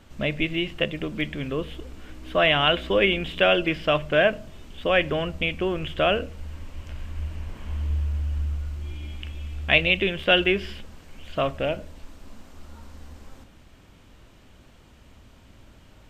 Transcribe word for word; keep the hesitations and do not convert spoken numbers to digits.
My P C is thirty-two bit Windows, so I also install this software, so I don't need to install. I need to install this software.